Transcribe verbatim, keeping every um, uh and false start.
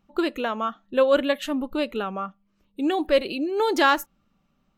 book வைக்கலாமா, இல்லை ஒரு லட்சம் புக்கு வைக்கலாமா, இன்னும் பெரு இன்னும் ஜாஸ்தி